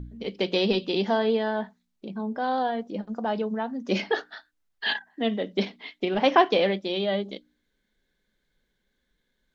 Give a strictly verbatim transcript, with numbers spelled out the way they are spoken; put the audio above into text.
Chị, chị thì chị hơi ờ, chị không có chị không có bao dung lắm chị nên là chị chị thấy khó chịu rồi chị, ờ, chị